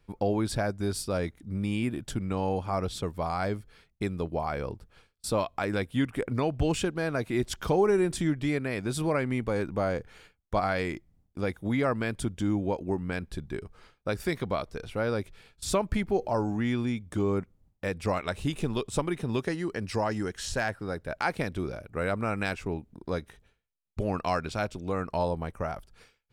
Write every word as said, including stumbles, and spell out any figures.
always had this like need to know how to survive in the wild. So I like you'd get, no bullshit, man. Like it's coded into your D N A. This is what I mean by by by like we are meant to do what we're meant to do. Like think about this, right? Like some people are really good at drawing. Like he can look, somebody can look at you and draw you exactly like that. I can't do that, right? I'm not a natural like born artist. I have to learn all of my craft.